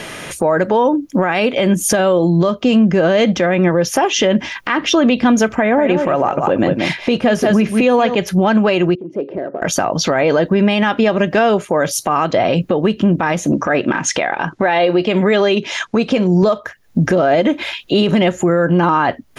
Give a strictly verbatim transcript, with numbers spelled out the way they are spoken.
affordable, right? And so looking good during a recession actually becomes a priority, priority for a lot, for a lot of, women, of women because, because we, we feel, feel like it's one way that we can take care of ourselves, right? Like we may not be able to go for a spa day, but we can buy some great mascara, right? We can really, we can look good, even if we're not